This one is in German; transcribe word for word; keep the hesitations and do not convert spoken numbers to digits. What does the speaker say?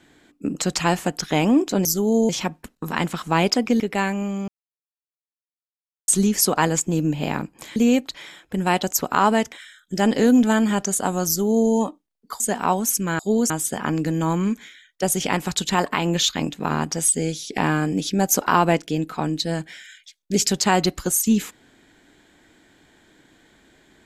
total verdrängt und so, ich habe einfach weitergegangen. Es lief so alles nebenher. Lebt, bin weiter zur Arbeit und dann irgendwann hat es aber so große Ausmaße angenommen, dass ich einfach total eingeschränkt war, dass ich äh, nicht mehr zur Arbeit gehen konnte, ich total depressiv.